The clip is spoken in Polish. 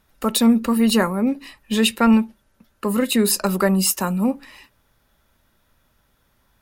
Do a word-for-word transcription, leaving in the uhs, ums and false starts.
"Poczem powiedziałem, żeś pan powrócił z Afganistanu."